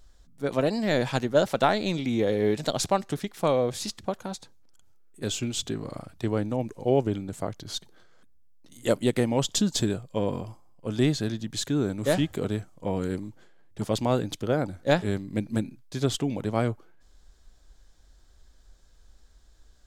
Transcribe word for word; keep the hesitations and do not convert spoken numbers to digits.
Hvordan øh, har det været for dig egentlig, øh, den der respons, du fik for sidste podcast? Jeg synes, det var, det var enormt overvældende faktisk. Jeg, jeg gav mig også tid til det, og, og læse alle de beskeder, jeg nu ja. fik, og det, og øhm, det var faktisk meget inspirerende. Ja. Øhm, men, men det, der stod mig, det var jo,